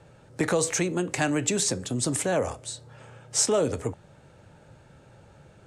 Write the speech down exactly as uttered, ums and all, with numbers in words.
because treatment can reduce symptoms and flare-ups, slow the progression.